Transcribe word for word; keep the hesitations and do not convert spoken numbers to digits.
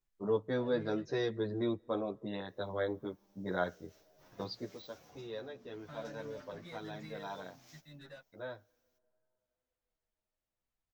रोके हुए जल से बिजली उत्पन्न होती है टरबाइन पे गिरा के, तो उसकी तो शक्ति है ना कि अभी हाँ हर घर में जैसे पंखा, अभी लाइट एलईडी है जला वो रहा है। कितनी देर आपकी। है ना।